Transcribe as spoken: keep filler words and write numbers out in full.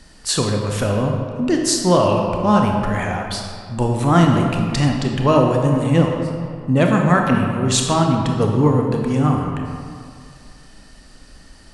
Sort of a fellow, a bit slow, plodding perhaps, bovinely content to dwell within the hills, never hearkening or responding to the lure of the beyond.